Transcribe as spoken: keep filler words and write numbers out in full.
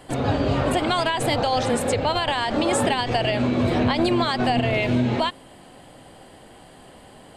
Занимал разные должности: повара, администраторы, аниматоры.